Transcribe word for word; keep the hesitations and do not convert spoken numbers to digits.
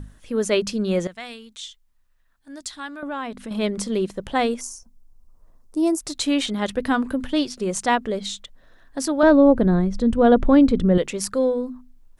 He was eighteen years of age, and the time arrived for him to leave the place. The institution had become completely established as a well-organized and well-appointed military school.